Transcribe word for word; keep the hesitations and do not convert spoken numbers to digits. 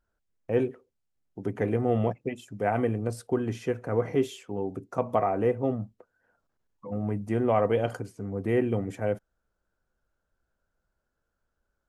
حلو. وبيكلمهم وحش وبيعامل الناس كل الشركة وحش وبتكبر عليهم، ومدين له عربية آخر الموديل ومش عارف.